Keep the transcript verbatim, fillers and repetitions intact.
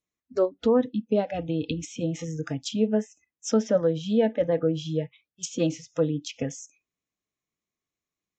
doutor e P H D em Ciências Educativas, Sociologia, Pedagogia e Ciências Políticas.